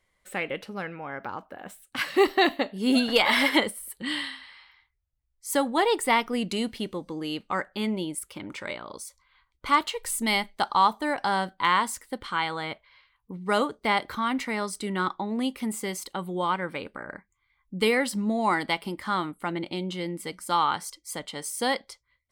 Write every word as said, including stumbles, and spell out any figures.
Excited to learn more about this. Yes. So what exactly do people believe are in these chemtrails? Patrick Smith, the author of Ask the Pilot, wrote that contrails do not only consist of water vapor. There's more that can come from an engine's exhaust, such as soot,